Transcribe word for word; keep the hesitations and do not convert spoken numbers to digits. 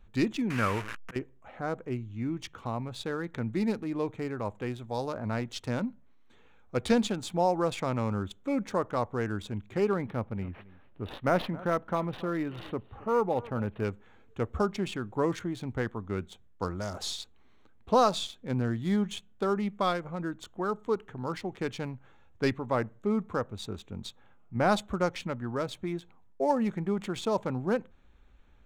Did you know they have a huge commissary conveniently located off De Zavala and I H ten? Attention small restaurant owners, food truck operators, and catering companies. The Smash and Crab Commissary is a superb alternative to purchase your groceries and paper goods for less. Plus, in their huge thirty-five hundred square foot commercial kitchen, they provide food prep assistance, mass production of your recipes, or you can do it yourself and rent